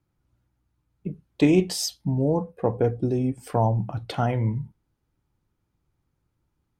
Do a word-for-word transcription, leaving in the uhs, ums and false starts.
It dates more probably from a time